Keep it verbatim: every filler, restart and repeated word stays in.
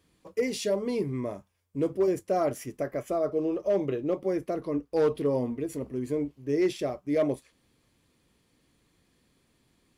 ella misma no puede estar, si está casada con un hombre, no puede estar con otro hombre, es una prohibición de ella, digamos,